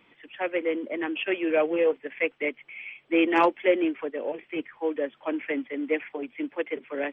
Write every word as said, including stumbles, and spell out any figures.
to travel, and, and I'm sure you're aware of the fact that they're now planning for the all-stakeholders conference, and therefore it's important for us